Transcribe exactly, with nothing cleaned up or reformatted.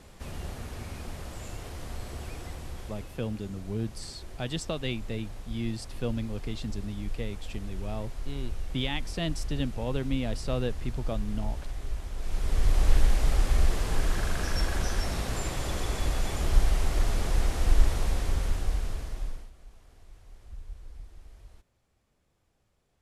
like filmed in the woods. I just thought they, they used filming locations in the U K extremely well. Mm. The accents didn't bother me. I saw that people got knocked.